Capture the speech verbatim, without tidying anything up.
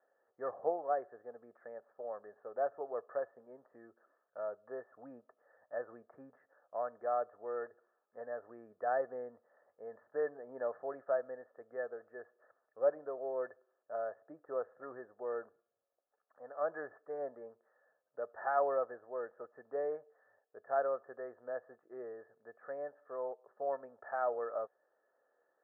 your whole life is going to be transformed. And so that's what we're pressing into uh, this week as we teach on God's Word and as we dive in and spend, you know, forty-five minutes together just letting the Lord uh, speak to us through His Word and understanding the power of His Word. So today, the title of today's message is The Transforming Power of